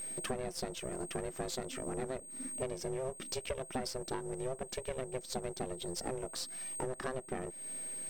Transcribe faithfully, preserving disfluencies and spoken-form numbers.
the twentieth century or the twenty-first century, whatever it is, in your particular place and time, with your particular gifts of intelligence and looks, and the kind of parent